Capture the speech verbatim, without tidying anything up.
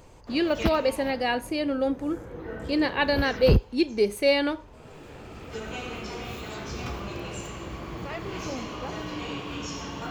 yillotoɓe Sénégal seeno lompul ina adana ɓe yidde seeno